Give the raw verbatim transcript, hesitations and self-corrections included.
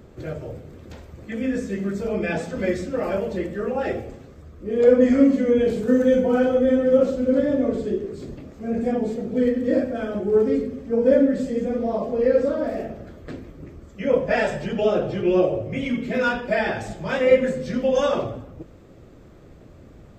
Temple. Give me the secrets of a master mason, or I will take your life. It behooves you in this rude and violent manner thus to demand no secrets. When the temple's completed, if found worthy, you'll then receive them lawfully as I have. You have passed Jubal Jubalo. Me you cannot pass. My name is Jubalum.